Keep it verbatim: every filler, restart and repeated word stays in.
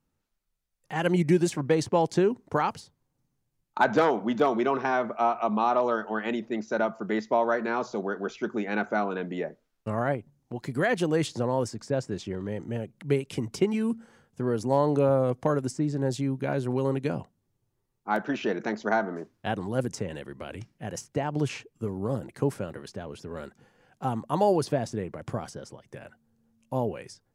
Adam, you do this for baseball too? Props? I don't. We don't. We don't have a, a model or, or anything set up for baseball right now, so we're, we're strictly N F L and N B A. All right. Well, congratulations on all the success this year. May, may, may it continue through as long a part of the season as you guys are willing to go. I appreciate it. Thanks for having me. Adam Levitan, everybody, at Establish the Run, co-founder of Establish the Run. Um, I'm always fascinated by process like that. Always.